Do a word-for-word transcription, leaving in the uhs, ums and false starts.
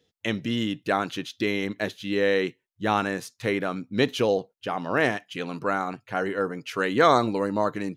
Embiid, Doncic, Dame, S G A, Giannis, Tatum, Mitchell, John Morant, Jaylen Brown, Kyrie Irving, Trae Young, Lauri Markkanen,